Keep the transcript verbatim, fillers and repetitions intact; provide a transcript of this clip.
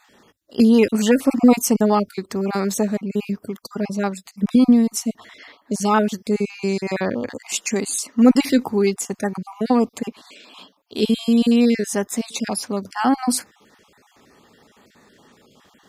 І вже формується нова культура. Взагалі культура завжди змінюється, завжди щось модифікується, так би мовити. І за цей час локдауну